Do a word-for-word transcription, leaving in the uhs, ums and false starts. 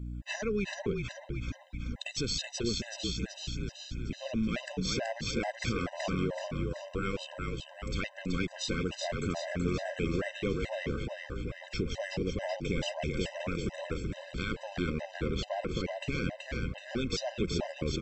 How do we do it? It's a with Michael Savage on your browse browse type Mike Savage and the radio radio choice for the podcast and the app and go to Spotify and links to the